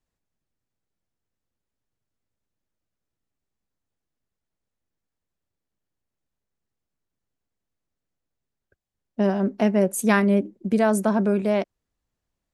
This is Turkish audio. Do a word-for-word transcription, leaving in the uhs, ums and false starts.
Ee, Evet, yani biraz daha böyle